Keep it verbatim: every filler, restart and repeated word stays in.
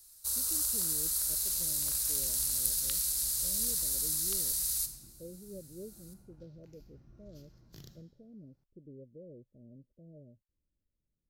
He continued at the grammar school, however, only about a year, though he had risen to the head of his class and promised to be a very fine scholar.